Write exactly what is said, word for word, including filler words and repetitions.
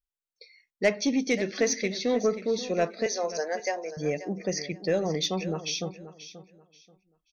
L'activité de prescription repose sur la présence d'un intermédiaire ou prescripteur dans l'échange marchand.